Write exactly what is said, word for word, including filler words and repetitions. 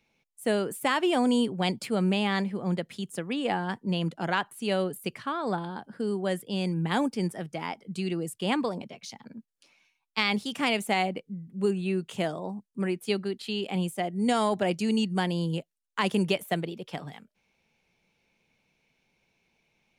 So Savioni went to a man who owned a pizzeria named Orazio Cicala, who was in mountains of debt due to his gambling addiction. And he kind of said, will you kill Maurizio Gucci? And he said, no, but I do need money. I can get somebody to kill him.